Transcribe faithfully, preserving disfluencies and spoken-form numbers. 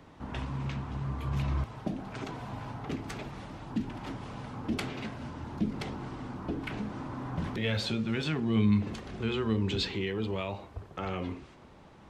Yeah, so there is a room, there's a room just here as well. Um,